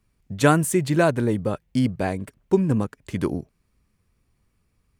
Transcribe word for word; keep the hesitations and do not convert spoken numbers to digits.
ꯓꯥꯟꯁꯤ ꯖꯤꯂꯥꯗ ꯂꯩꯕ E bank ꯄꯨꯝꯅꯃꯛ ꯊꯤꯗꯣꯛꯎ꯫